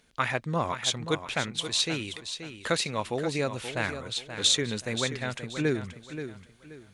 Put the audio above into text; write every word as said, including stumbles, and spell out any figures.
I had marked some good plants for seed, cutting off all the other flowers as soon as they went out of bloom.